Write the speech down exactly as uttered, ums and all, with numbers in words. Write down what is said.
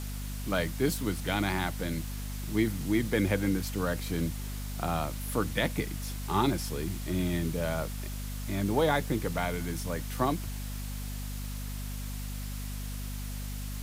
Like, this was gonna happen. We've we've been heading this direction uh, for decades, honestly. And uh, and the way I think about it is like Trump